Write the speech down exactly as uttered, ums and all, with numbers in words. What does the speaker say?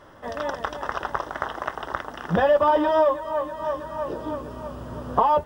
मेरे भाइयों, आप